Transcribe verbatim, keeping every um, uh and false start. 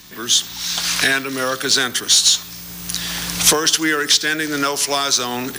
and America's interests. First, we are extending the no-fly zone